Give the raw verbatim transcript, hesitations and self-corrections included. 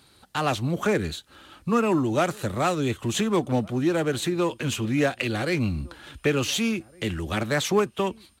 a las mujeres. No era un lugar cerrado y exclusivo como pudiera haber sido en su día el harén, pero sí el lugar de asueto